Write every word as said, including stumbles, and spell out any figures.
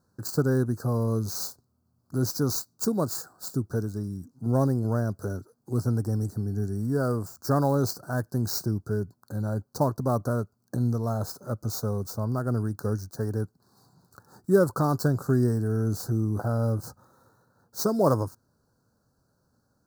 today because there's just too much stupidity running rampant within the gaming community. You have journalists acting stupid, and I talked about that in the last episode, so I'm not going to regurgitate it. You have content creators who have somewhat of a